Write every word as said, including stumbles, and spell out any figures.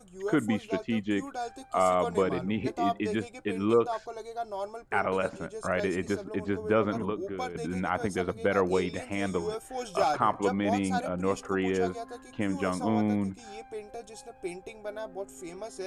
could be strategic, uh, but it need, it, it just it looks adolescent, right? It, it just it just doesn't look good, and I think there's a better way to handle it. Uh, complimenting uh, North Korea's Kim Jong-un.